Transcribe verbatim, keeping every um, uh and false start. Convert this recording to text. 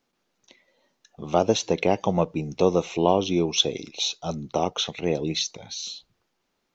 Va destacar com a pintor de flors i ocells, amb tocs realistes.